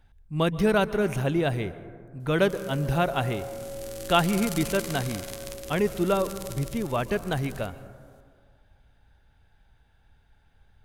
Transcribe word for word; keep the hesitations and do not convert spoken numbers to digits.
मध्यरात्र झाली आहे, गडद अंधार आहे, काहीही दिसत नाही आणि तुला भीती वाटत नाही का?